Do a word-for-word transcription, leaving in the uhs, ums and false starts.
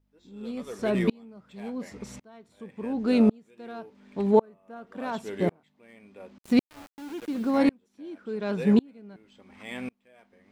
Мисс Сабина Хьюз стать супругой мистера Вольта Краспера. Свидетель говорил тихо и размеренно.